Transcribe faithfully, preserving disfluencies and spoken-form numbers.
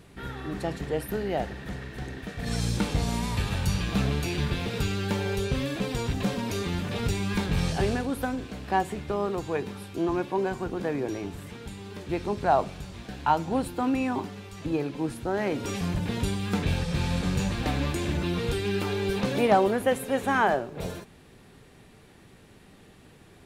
Muchachos, ya estudiaron. A mí me gustan casi todos los juegos. No me pongan juegos de violencia. Yo he comprado a gusto mío y el gusto de ellos. Mira, uno está estresado.